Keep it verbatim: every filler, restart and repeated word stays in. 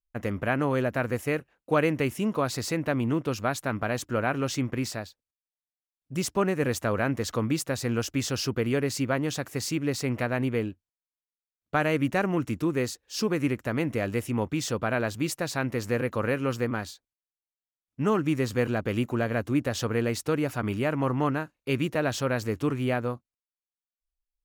A temprano o el atardecer, cuarenta y cinco a sesenta minutos bastan para explorarlo sin prisas. Dispone de restaurantes con vistas en los pisos superiores y baños accesibles en cada nivel. Para evitar multitudes, sube directamente al décimo piso para las vistas antes de recorrer los demás. No olvides ver la película gratuita sobre la historia familiar mormona, evita las horas de tour guiado.